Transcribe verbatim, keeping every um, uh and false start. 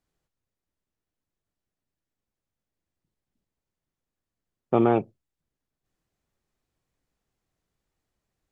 تمام.